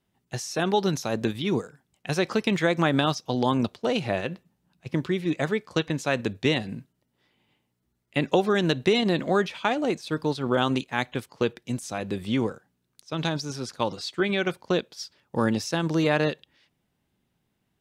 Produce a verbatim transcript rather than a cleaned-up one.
assembled inside the viewer. As I click and drag my mouse along the playhead, I can preview every clip inside the bin. And over in the bin, an orange highlight circles around the active clip inside the viewer. Sometimes this is called a string out of clips or an assembly edit.